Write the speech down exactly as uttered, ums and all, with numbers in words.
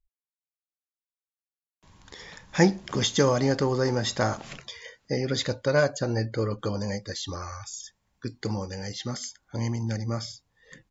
はい、ご視聴ありがとうございました。えー、よろしかったらチャンネル登録をお願いいたします。グッドもお願いします。励みになります。